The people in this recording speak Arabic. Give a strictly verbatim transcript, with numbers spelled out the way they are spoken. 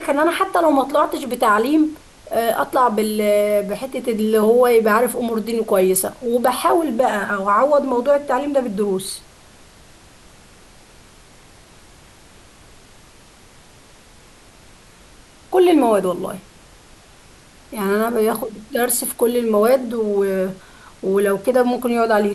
ان انا حتى لو ما طلعتش بتعليم، آه، اطلع بال- بحته اللي هو يبقى عارف امور دينه كويسه، وبحاول بقى او اعوض موضوع التعليم ده بالدروس. كل المواد والله. يعني انا باخد درس في كل المواد و... ولو كده ممكن يقعد على